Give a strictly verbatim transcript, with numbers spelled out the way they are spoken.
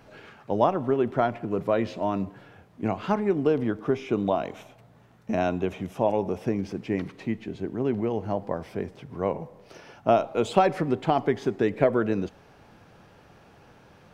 A lot of really practical advice on, you know, how do you live your Christian life? And if you follow the things that James teaches, it really will help our faith to grow. Uh, aside from the topics that they covered in the